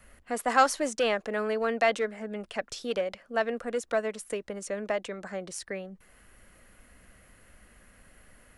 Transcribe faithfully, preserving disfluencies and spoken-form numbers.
As the house was damp and only one bedroom had been kept heated, Levin put his brother to sleep in his own bedroom behind a screen.